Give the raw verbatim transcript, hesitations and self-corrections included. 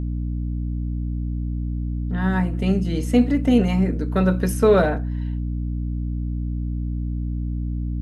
Ah, entendi. Sempre tem, né, do quando a pessoa